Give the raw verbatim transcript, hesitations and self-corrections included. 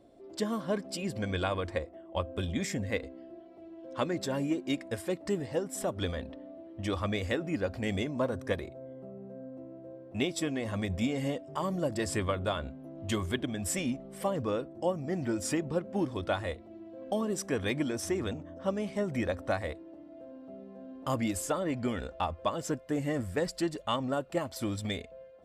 जहां हर चीज में मिलावट है और पोल्यूशन है, हमें चाहिए एक इफेक्टिव हेल्थ सप्लीमेंट जो हमें हेल्दी रखने में मदद करे। नेचर ने हमें दिए हैं आंवला जैसे वरदान जो विटामिन सी, फाइबर और मिनरल से भरपूर होता है और इसका रेगुलर सेवन हमें हेल्दी रखता है। अब ये सारे गुण आप पा सकते हैं वेस्टेज आंवला कैप्सूल्स में।